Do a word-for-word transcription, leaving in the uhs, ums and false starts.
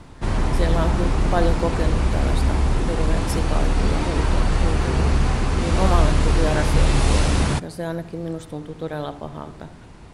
Siellä on kyllä paljon kokenut tällaista hirveät sikailuja huutoa niin omalle kuin vierasjoukkueelle. Ja se ainakin minusta tuntuu todella pahalta.